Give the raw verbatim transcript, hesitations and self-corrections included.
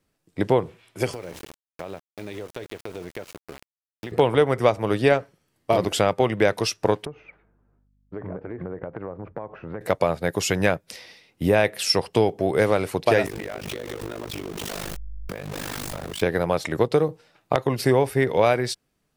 Λοιπόν, δεν χωράει. Καλά. Ένα γιορτάκι αυτά τα δικά σου. Λοιπόν, βλέπουμε τη βαθμολογία. Πάμε. Να το ξαναπώ. Ολυμπιακός πρώτος. δεκατρείς. Με δεκατρείς βαθμούς. ΠΑΟΚ στους δέκα. Παναθηναϊκός στους εννιά. Η ΑΕΚ στους οκτώ που έβαλε φωτιά. Η Ουσία και ένα μάτς λιγότερο. Ακολουθεί ο Όφη, ο Άρης.